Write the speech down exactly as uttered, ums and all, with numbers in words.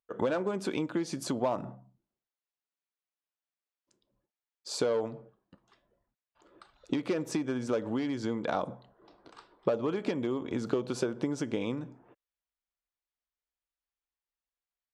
when I'm going to increase it to one, so you can see that it's like really zoomed out. But what you can do is go to settings again